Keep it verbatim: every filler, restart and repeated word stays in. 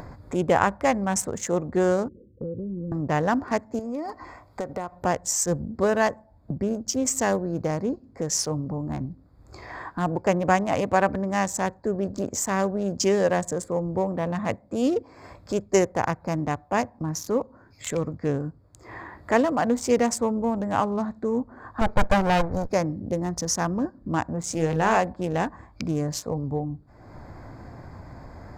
tidak akan masuk syurga orang yang dalam hatinya terdapat seberat biji sawi dari kesombongan. Ha, bukannya banyak ya para pendengar, satu biji sawi je rasa sombong dalam hati, kita tak akan dapat masuk syurga. Kalau manusia dah sombong dengan Allah tu, apatah lagi kan dengan sesama manusia, lagilah dia sombong.